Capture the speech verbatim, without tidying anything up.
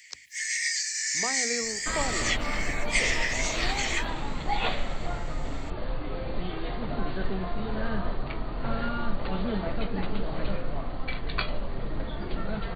My Little Pony.